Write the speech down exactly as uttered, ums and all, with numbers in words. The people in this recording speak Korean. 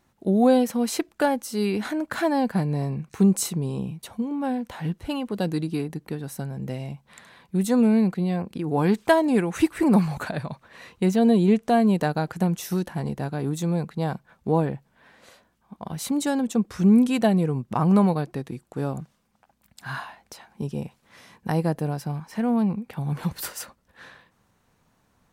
오에서 십까지 한 칸을 가는 분침이 정말 달팽이보다 느리게 느껴졌었는데 요즘은 그냥 이 월 단위로 휙휙 넘어가요. 예전은 일 단위다가 그 다음 주 단위다가 요즘은 그냥 월, 어, 심지어는 좀 분기 단위로 막 넘어갈 때도 있고요. 아, 참 이게 나이가 들어서 새로운 경험이 없어서